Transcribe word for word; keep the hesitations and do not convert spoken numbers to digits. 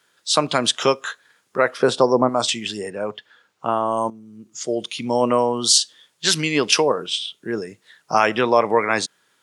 sometimes cook breakfast, although my master usually ate out, um, fold kimonos, just menial chores, really. I uh, did a lot of organizing.